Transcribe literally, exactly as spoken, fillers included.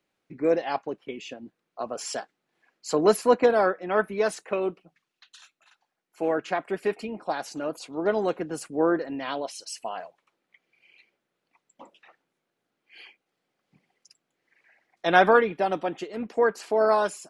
good application of a set. So let's look at our, in our V S Code for chapter fifteen class notes, we're going to look at this word analysis file. And I've already done a bunch of imports for us.